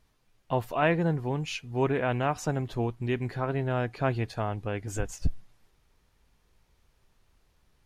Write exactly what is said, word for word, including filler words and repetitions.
Auf eigenen Wunsch wurde er nach seinem Tod neben Kardinal Cajetan beigesetzt.